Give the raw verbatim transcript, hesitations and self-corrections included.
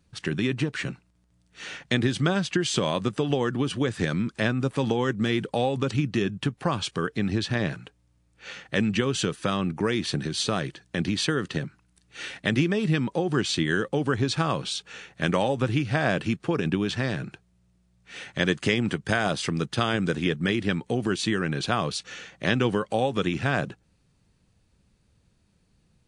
the Egyptian. And his master saw that the Lord was with him, and that the Lord made all that he did to prosper in his hand. And Joseph found grace in his sight, and he served him. And he made him overseer over his house, and all that he had he put into his hand. And it came to pass from the time that he had made him overseer in his house, and over all that he had,